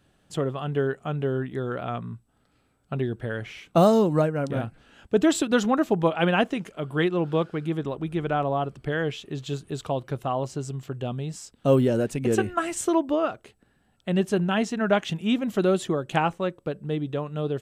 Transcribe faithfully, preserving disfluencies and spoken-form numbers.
sort of under under your um, under your parish. Oh, right, right, yeah. right. But there's there's wonderful book. I mean, I think a great little book we give it we give it out a lot at the parish is just is called Catholicism for Dummies. Oh yeah, that's a good. It's a nice little book, and it's a nice introduction, even for those who are Catholic but maybe don't know their